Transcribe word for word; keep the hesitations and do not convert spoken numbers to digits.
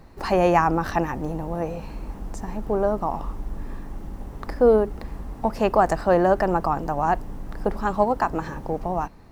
พยายามมาขนาดนี้นะเว้ยจะให้ปูเลิกหรอคือโอเคกว่าจะเคยเลิกกันมาก่อนแต่ว่าคือทุกครั้งเขาก็กลับมาหากูป่ะวะ